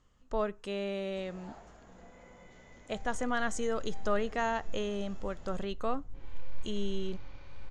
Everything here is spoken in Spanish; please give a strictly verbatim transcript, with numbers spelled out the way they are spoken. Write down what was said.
porque esta semana ha sido histórica en Puerto Rico y